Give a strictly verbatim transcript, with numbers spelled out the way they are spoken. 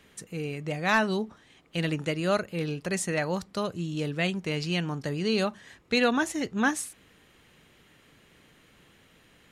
eh, de Agadu, en el interior, el trece de agosto y el veinte allí en Montevideo, pero más, más